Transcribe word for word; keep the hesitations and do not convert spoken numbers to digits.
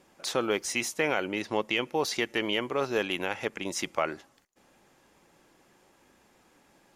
Solo existen al mismo tiempo siete miembros del linaje principal.